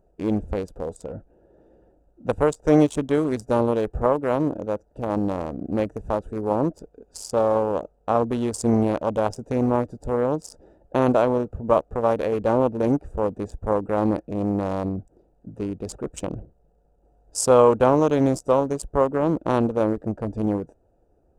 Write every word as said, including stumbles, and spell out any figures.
in FacePoster. The first thing you should do is download a program that can uh, make the files we want. So I'll be using uh, Audacity in my tutorials, and I will pro provide a download link for this program in um, the description. So download and install this program, and then we can continue with